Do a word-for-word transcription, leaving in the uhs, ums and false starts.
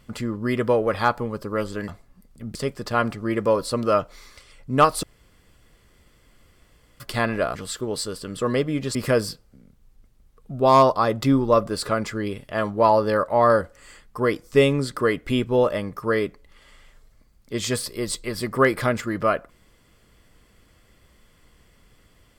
to read about what happened with the resident. Take the time to read about some of the not so Canada school systems, or maybe you just because while I do love this country and while there are great things, great people, and great, it's just it's it's a great country, but